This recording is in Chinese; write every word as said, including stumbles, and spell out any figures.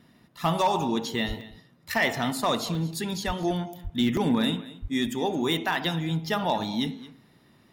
唐高祖遣太常少卿真襄公李仲文与左武卫大将军姜宝仪